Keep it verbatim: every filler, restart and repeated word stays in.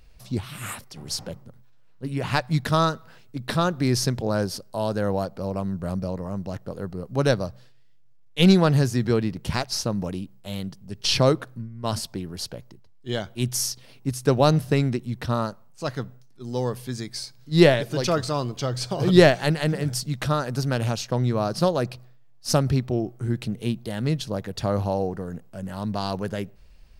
You have to respect them. Like you have, you can't, it can't be as simple as, oh, they're a white belt, I'm a brown belt, or I'm a black belt, they're a blue belt, whatever. Anyone has the ability to catch somebody, and the choke must be respected. Yeah. It's, it's the one thing that you can't. It's like a law of physics. Yeah. If the like, choke's on, the choke's on. Yeah. And, and, and it's, you can't, it doesn't matter how strong you are. It's not like some people who can eat damage, like a toe hold or an, an arm bar, where they,